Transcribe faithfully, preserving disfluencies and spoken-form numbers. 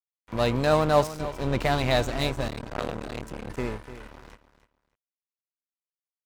Like, no one else in the county has anything other than A T and T.